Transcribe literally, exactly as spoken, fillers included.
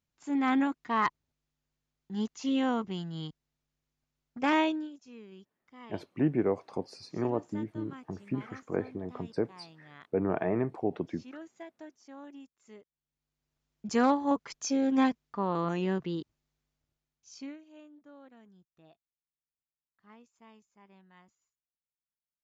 しがつなのか日曜日に第にじゅういっかい Es blieb jedoch trotz des innovativen und vielversprechenden Konzepts bei nur einem Prototyp. 城北中学校および周辺道路にて開催されます。